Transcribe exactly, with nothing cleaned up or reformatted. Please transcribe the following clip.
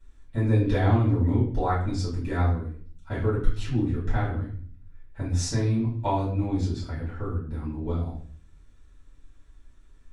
And then down in the remote blackness of the gallery I heard a peculiar pattering, and the same odd noises I had heard down the well.